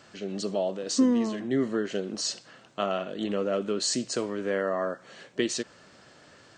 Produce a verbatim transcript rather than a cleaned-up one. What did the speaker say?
versions of all this, and mm. these are new versions. Uh, you know, that those seats over there are basic.